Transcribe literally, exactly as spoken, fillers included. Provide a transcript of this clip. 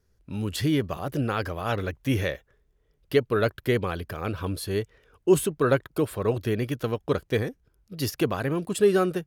مجھے یہ بات ناگوار لگتی ہے کہ پروڈکٹ کے مالکان ہم سے اس پروڈکٹ کو فروغ دینے کی توقع رکھتے ہیں جس کے بارے میں ہم کچھ نہیں جانتے۔